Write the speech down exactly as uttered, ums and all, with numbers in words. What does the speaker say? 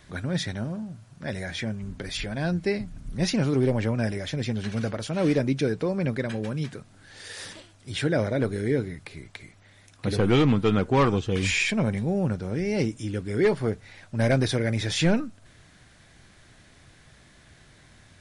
Las nueces, ¿no? Una delegación impresionante. Mirá, si nosotros hubiéramos llevado una delegación de ciento cincuenta personas, hubieran dicho de todo menos que éramos bonitos. Y yo la verdad lo que veo que... que, que, que se habló de un montón de acuerdos ahí. Yo no veo ninguno todavía, y, y lo que veo fue una gran desorganización